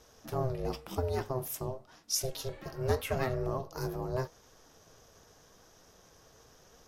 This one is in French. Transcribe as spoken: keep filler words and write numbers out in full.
dont leur premier enfant s'équipe naturellement avant la